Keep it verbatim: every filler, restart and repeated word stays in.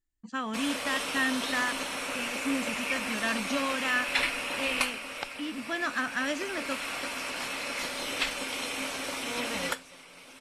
favorita, canta, eh, si necesitas llorar, llora. eh, y bueno, a, a veces me toca